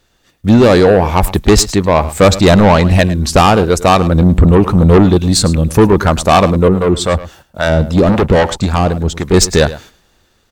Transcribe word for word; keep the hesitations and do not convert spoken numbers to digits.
videre i år har haft det bedst, det var første januar, inden handlen startede. Der startede man nemlig på nul komma nul, lidt ligesom når en fodboldkamp starter med nul nul, så uh, de underdogs, de har det måske bedst der.